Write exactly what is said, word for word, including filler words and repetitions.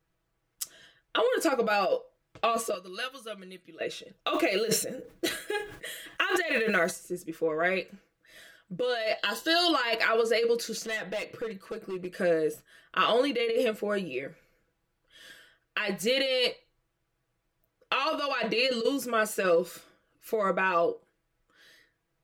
I want to talk about also the levels of manipulation. Okay, listen. I've dated a narcissist before, right? But I feel like I was able to snap back pretty quickly because I only dated him for a year. I didn't, although I did lose myself for about